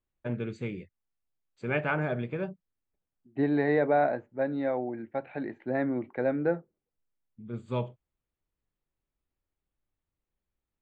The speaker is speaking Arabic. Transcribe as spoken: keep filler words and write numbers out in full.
الأندلسية. سمعت عنها قبل كده؟ دي اللي هي بقى اسبانيا والفتح الاسلامي والكلام ده. بالظبط.